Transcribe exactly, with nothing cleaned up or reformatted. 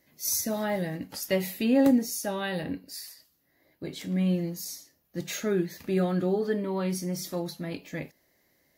Silence. They're feeling the silence, which means the truth beyond all the noise in this false matrix.